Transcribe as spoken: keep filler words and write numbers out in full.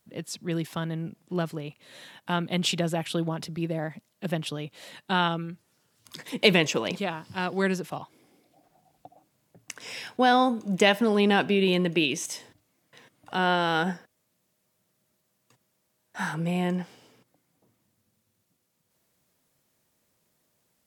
It's really fun and lovely. Um, and she does actually want to be there eventually. Um, eventually. Yeah. Uh, where does it fall? Well, definitely not Beauty and the Beast. Uh, oh, man.